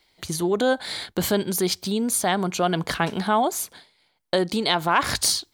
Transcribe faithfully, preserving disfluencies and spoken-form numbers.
Episode befinden sich Dean, Sam und John im Krankenhaus. Äh, Dean erwacht